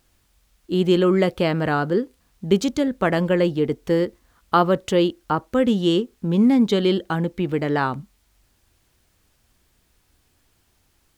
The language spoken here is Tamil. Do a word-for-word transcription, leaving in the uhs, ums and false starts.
இதிலுள்ள கேமராவில் டிஜிட்டல் படங்களை எடுத்து அவற்றை அப்படியே மின்னஞ்சலில் அனுப்பிவிடலாம்.